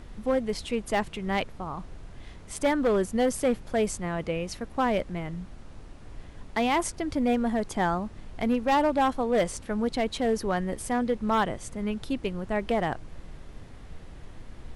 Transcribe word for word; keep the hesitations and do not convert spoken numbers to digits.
Avoid the streets after nightfall. Stamboul is no safe place nowadays for quiet men. I asked him to name a hotel, and he rattled off a list from which I chose one that sounded modest and in keeping with our get-up.